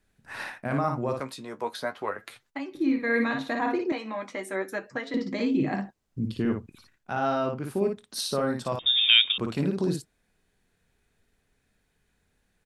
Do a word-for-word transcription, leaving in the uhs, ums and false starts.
Emma, welcome to New Books Network. Thank you very much for having me, Morteza. It's a pleasure to be here. Thank you. Uh, before starting talking, but can you please